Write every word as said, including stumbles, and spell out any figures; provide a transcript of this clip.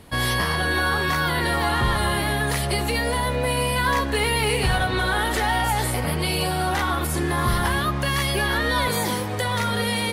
Out of my mind a while. If you let me, I'll be out of my dress and into your arms tonight.